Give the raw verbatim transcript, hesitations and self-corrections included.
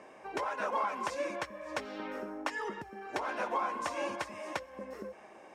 One one G. One one G.